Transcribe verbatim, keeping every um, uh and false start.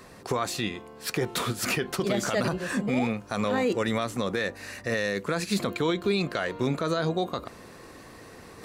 詳しい助っ人助っ人というかな、ね、うん、あの、はい、おりますので、えー、倉敷市の教育委員会文化財保護課